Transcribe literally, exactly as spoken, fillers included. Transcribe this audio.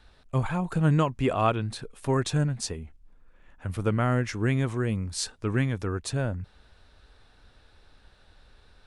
Oh, how can I not be ardent for eternity, and for the marriage ring of rings, the ring of the return?